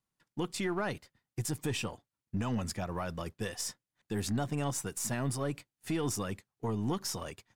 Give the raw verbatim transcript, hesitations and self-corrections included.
Look to your right. It's official. No one's got a ride like this. There's nothing else that sounds like, feels like, or looks like